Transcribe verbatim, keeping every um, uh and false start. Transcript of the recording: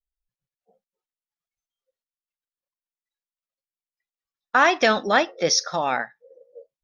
I don't like this car.